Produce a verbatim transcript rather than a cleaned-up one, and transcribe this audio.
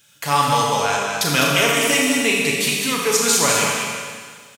Com Mobile app to know everything you need to keep your business running.